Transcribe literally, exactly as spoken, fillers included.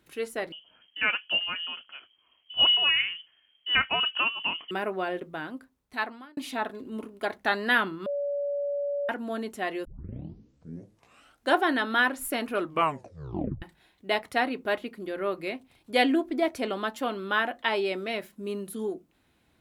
Treasury mar World Bank tarman shar murgartanam mar monetary Governor mar Central Bank Daktari Patrick Njoroge, jalup jatelo machon mar I M F Minzu